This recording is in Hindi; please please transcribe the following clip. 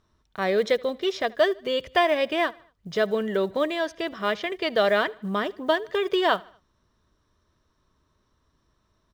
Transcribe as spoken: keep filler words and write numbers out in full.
आयोजकों की शक्ल देखता रह गया जब उन लोगों ने उसके भाषण के दौरान माइक बंद कर दिया।